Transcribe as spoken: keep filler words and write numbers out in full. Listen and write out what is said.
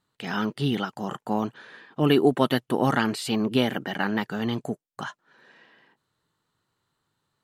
Korkeaan kiilakorkoon oli upotettu oranssin Gerberan näköinen kukka.